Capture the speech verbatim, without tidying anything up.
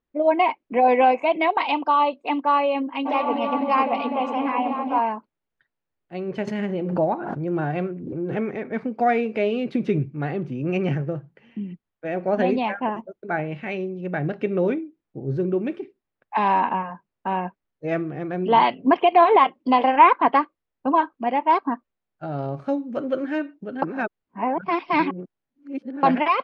Luôn á. Rồi rồi cái nếu mà em coi em coi em Anh Trai Vượt Ngàn Chông Gai và Anh Trai Say Hi em có coi không? Anh Trai Say Hi thì em có, nhưng mà em em em em không coi cái chương trình mà em chỉ nghe nhạc thôi. Ừ. Và em có Nghe thấy nhạc hả? cái bài hay như cái bài Mất Kết Nối của Dương Đô Mích ấy. À à à. Thì em em em Là Mất Kết Nối là là rap hả ta? Đúng không? Bài rap rap hả? Ờ, không, vẫn vẫn hát, vẫn hát rap. À, hát ha. Còn rap